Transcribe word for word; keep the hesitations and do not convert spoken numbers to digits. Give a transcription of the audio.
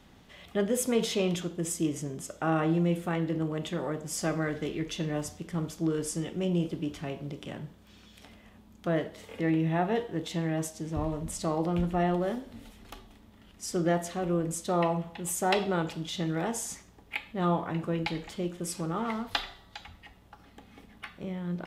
Now this may change with the seasons. Uh, you may find in the winter or the summer that your chin rest becomes loose and it may need to be tightened again. But there you have it. The chin rest is all installed on the violin. So that's how to install the side-mounted chin rests. Now I'm going to take this one off and